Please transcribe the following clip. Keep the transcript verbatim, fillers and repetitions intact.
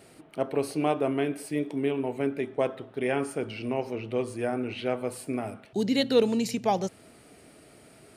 aproximadamente cinco mil e noventa e quatro crianças dos novos doze anos já vacinadas. O diretor municipal da